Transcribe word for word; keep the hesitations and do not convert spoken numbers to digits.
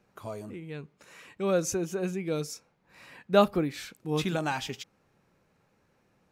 halljon. Igen. Jó, ez, ez, ez igaz. De akkor is volt. Csillanás és